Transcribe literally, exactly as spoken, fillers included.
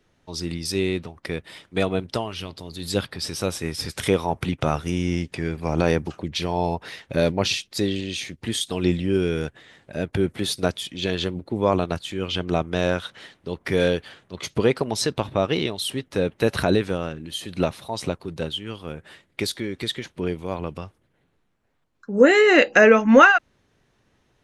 Champs-Élysées. Donc, euh, mais en même temps, j'ai entendu dire que c'est ça, c'est c'est très rempli Paris, que voilà, il y a beaucoup de gens. Euh, moi, je, tu sais, je suis plus dans les lieux euh, un peu plus natu j'ai- J'aime beaucoup voir la nature, j'aime la mer. Donc, euh, donc je pourrais commencer par Paris et ensuite euh, peut-être aller vers le sud de la France, la Côte d'Azur. Euh, qu'est-ce que qu'est-ce que je pourrais voir là-bas? Ouais, alors moi,